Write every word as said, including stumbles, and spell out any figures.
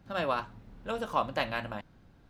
ทำไมวะแล้วจะขอมันแต่งงานทำไม